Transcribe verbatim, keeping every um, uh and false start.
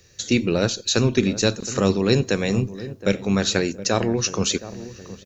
comestibles s'han utilitzat fraudulentament per comercialitzar-los com si